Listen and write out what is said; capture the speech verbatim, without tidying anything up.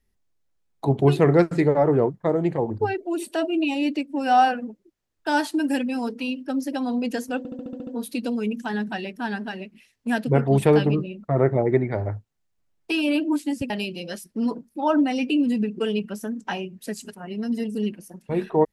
कुपोषण का शिकार हो जाओगे, खाना नहीं खाओगे तो। कोई पूछता भी नहीं है, ये देखो यार। काश मैं घर में होती, कम से कम मम्मी दस बार पूछती तो, कोई नहीं, खाना खा ले, खाना खा ले। यहाँ तो मैं कोई पूछा तो पूछता भी तुम्हें नहीं है। खाना खाया कि नहीं खाया। तेरे पूछने से क्या नहीं दे, बस फॉर्मेलिटी मुझे बिल्कुल नहीं पसंद आई, सच बता रही हूँ मैं, मुझे बिल्कुल नहीं पसंद। भाई कौन